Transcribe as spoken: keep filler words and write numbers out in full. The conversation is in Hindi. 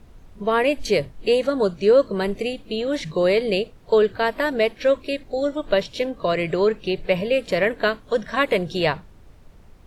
वाणिज्य एवं उद्योग मंत्री पीयूष गोयल ने कोलकाता मेट्रो के पूर्व पश्चिम कॉरिडोर के पहले चरण का उद्घाटन किया।